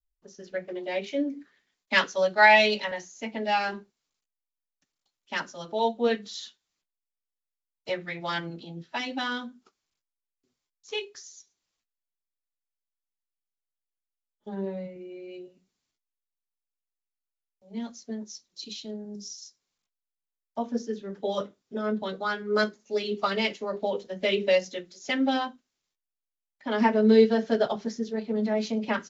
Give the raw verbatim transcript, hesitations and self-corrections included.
officer's recommendation. Councillor Gray and a seconder, Councillor Borgwood. Everyone in favour? Six. So, announcements, petitions, officers report nine point one monthly financial report to the thirty-first of December. Can I have a mover for the officers recommendation? Councillor